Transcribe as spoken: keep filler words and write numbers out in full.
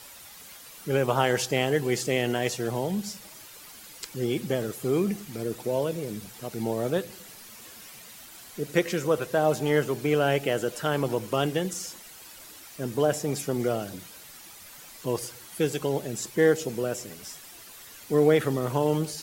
We live a higher standard. We stay in nicer homes. We eat better food, better quality, and probably more of it. It pictures what the thousand years will be like as a time of abundance and blessings from God, both physical and spiritual blessings. We're away from our homes,